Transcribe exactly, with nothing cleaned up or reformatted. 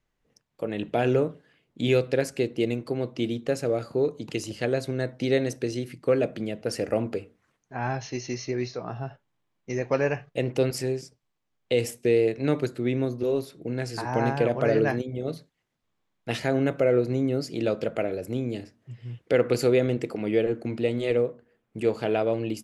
con el palo y otras que tienen como tiritas abajo y que si jalas una tira en específico, la piñata se rompe. Ah, sí, sí, sí, he visto. Ajá. ¿Y de cuál era? Entonces, este, no, pues tuvimos dos, una se supone que Ah, era una para y los una. niños, ajá, una para los niños y la otra para las niñas. Ujú. Pero pues obviamente como yo era el cumpleañero, yo jalaba un